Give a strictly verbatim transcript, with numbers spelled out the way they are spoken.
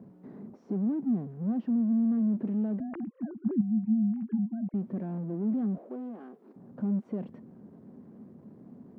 Сегодня нашему вниманию предлагаю композитора Лу Лянхуя концерт